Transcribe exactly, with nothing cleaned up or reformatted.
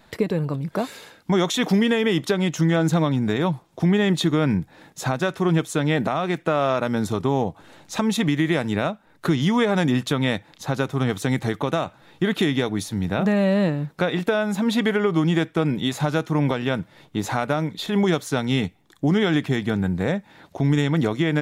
어떻게 되는 겁니까? 뭐 역시 국민의힘의 입장이 중요한 상황인데요. 국민의힘 측은 사자토론 협상에 나가겠다라면서도 삼십일 일이 아니라 그 이후에 하는 일정에 사자토론 협상이 될 거다 이렇게 얘기하고 있습니다. 네. 그러니까 일단 삼십일 일로 논의됐던 이 사자토론 관련 이 사당 실무 협상이 오늘 열릴 계획이었는데 국민의힘은 여기에는